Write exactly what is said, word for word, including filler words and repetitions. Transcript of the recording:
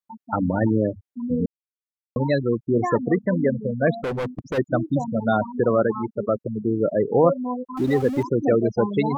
а мания. У меня же учился трекинг, знаешь, что вы можете писать там письма на первородиться по ай о или записывать аудиосообщения